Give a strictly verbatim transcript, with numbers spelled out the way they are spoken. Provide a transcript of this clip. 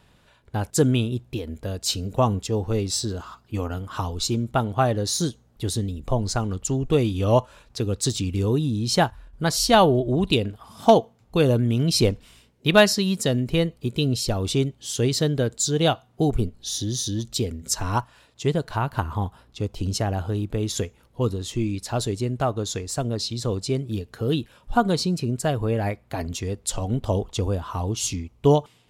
那正面一点的情况就会是有人好心办坏了事，就是你碰上了猪队友，这个自己留意一下。那下午五点后贵人明显，礼拜四一整天一定小心随身的资料物品时时检查，觉得卡卡齁就停下来喝一杯水，或者去茶水间倒个水，上个洗手间也可以，换个心情再回来，感觉从头就会好许多。